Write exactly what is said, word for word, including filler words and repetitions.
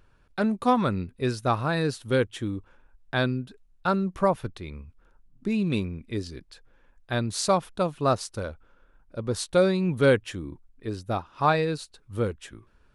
Uncommon is the highest virtue, and unprofiting. Beaming is it, and soft of lustre. A bestowing virtue is the highest virtue.